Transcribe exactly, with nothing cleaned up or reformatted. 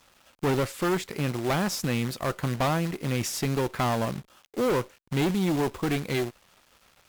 where the first and last names are combined in a single column. Or maybe you were putting a